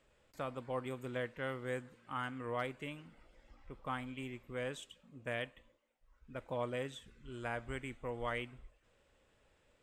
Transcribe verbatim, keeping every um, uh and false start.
Start the body of the letter with I am writing to kindly request that the college library provide